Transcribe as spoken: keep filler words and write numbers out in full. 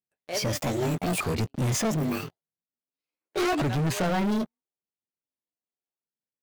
Все остальное происходит неосознанно. Другими словами,